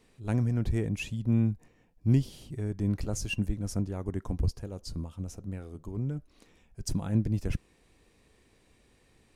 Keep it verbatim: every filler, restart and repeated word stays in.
langem Hin und Her entschieden, nicht äh, den klassischen Weg nach Santiago de Compostela zu machen. Das hat mehrere Gründe. Äh, zum einen bin ich der